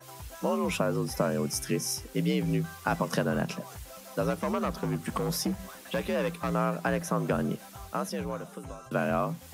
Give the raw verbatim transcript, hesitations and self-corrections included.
Bonjour chers auditeurs et auditrices et bienvenue à Portrait d'un athlète. Dans un format d'entrevue plus concis, j'accueille avec honneur Alexandre Gagné, ancien joueur de football du Val-d'Or,